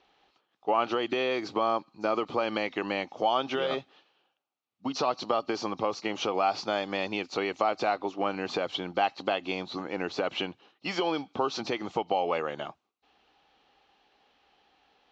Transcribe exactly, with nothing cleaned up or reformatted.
Quandre Diggs, bump. Another playmaker, man. Quandre, yeah. we talked about this on the post-game show last night, man. He had, so he had five tackles, one interception, back-to-back games with an interception. He's the only person taking the football away right now.